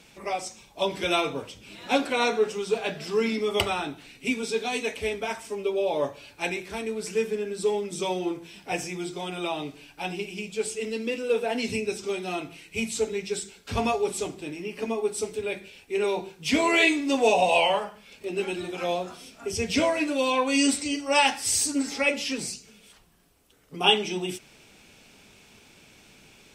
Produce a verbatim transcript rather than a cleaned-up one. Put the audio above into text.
across Uncle Albert. Uncle Albert was a dream of a man. He was a guy that came back from the war, and he kind of was living in his own zone as he was going along. And he, he just, in the middle of anything that's going on, he'd suddenly just come up with something. And he'd come up with something like, you know, during the war, in the middle of it all, he said, during the war we used to eat rats in the trenches. Mind you, we